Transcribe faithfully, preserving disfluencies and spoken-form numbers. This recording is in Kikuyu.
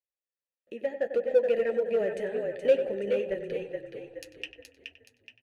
ithathatũ kuongerera mũgwanja nĩ ikũmi na ithatũ.